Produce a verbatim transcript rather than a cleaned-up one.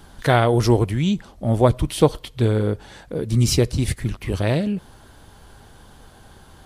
Qu'aujourd'hui, on voit toutes sortes de, euh, d'initiatives culturelles